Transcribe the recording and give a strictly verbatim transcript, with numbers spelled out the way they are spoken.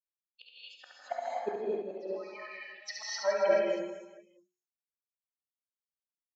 It's for you. It's for you.